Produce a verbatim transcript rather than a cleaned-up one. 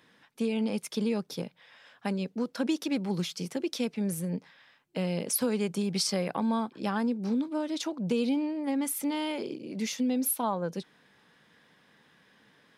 diğerini etkiliyor ki? Hani bu tabii ki bir buluş değil. Tabii ki hepimizin e, söylediği bir şey ama yani bunu böyle çok derinlemesine düşünmemiz sağladı.